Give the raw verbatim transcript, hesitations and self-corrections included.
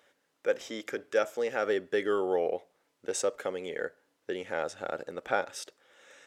that he could definitely have a bigger role this upcoming year than he has had in the past.